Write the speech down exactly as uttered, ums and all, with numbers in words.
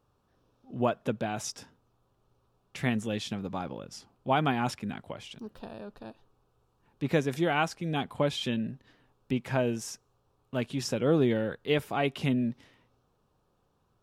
what the best translation of the Bible is. Why am I asking that question? Okay, okay. Because if you're asking that question because, like you said earlier, if I can